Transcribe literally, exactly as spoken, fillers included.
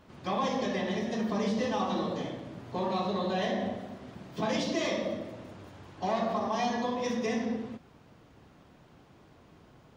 गवाही का दिन है, इस दिन फरिश्ते नाज़िल होते हैं। कौन नाज़िल होता है? फरिश्ते। और फरमाया तुम इस दिन